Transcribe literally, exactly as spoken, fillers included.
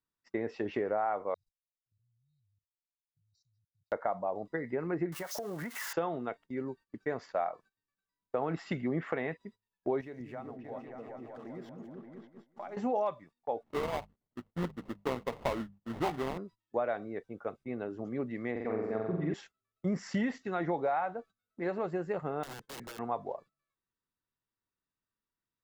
ciência gerava, acabavam perdendo, mas ele tinha convicção naquilo que pensava. Então ele seguiu em frente. Hoje ele já não gosta de risco, faz o óbvio. Qualquer equipe que tenta sair jogando, Guarani aqui em Campinas, humildemente é um exemplo disso, insiste na jogada, mesmo às vezes errando, perdendo uma bola.